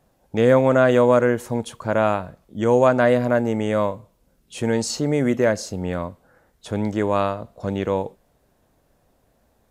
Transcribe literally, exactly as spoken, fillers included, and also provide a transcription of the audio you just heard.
내 영혼아 여호와를 성축하라. 여호와 나의 하나님이여 주는 심히 위대하시며 존귀와 권위로